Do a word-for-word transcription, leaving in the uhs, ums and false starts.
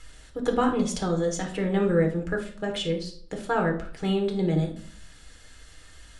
What the botanist tells us after a number of imperfect lectures, the flower proclaimed in a minute.